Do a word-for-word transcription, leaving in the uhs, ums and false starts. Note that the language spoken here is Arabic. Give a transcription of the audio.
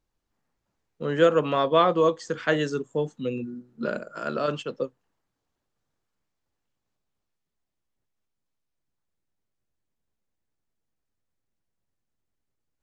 ونجرب مع بعض وأكسر حاجز الخوف من ال- الأنشطة.